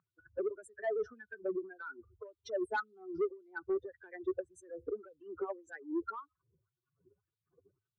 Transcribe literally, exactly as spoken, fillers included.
Pentru că se creează și un efect de bumerang. Tot ce înseamnă în jurul unei afaceri care începe să se restrângă din cauza I C A,